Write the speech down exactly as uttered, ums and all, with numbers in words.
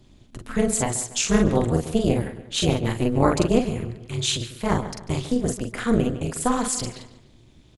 The princess trembled with fear. She had nothing more to give him, and she felt that he was becoming exhausted.